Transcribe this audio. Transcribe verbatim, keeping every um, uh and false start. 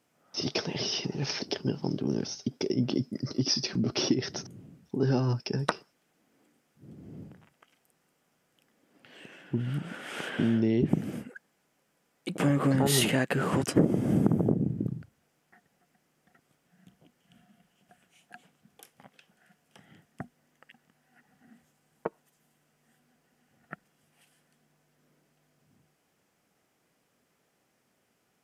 Ik kan er geen flikker meer van doen, dus ik, ik, ik, ik, ik zit geblokkeerd. Ja, kijk. Nee. Ik ben gewoon een schakengod.